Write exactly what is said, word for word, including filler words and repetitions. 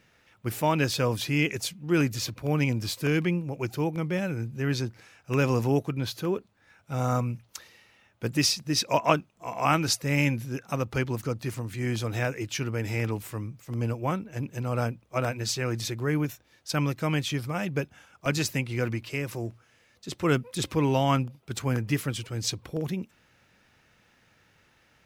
we find ourselves here. It's really disappointing and disturbing what we're talking about, and there is a, a level of awkwardness to it. Um, but this, this, I, I understand that other people have got different views on how it should have been handled from, from minute one, and, and I don't, I don't necessarily disagree with some of the comments you've made, but I just think you've got to be careful. Just put a, just put a line between a difference between supporting